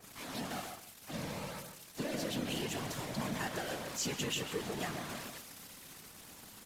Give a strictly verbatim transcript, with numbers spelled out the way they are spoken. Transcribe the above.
对，这是每一种通通它的气质是不一样的。